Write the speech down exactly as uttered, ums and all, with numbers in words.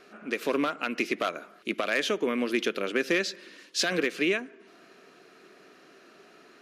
de forma anticipada. Y para eso, como hemos dicho otras veces, sangre fría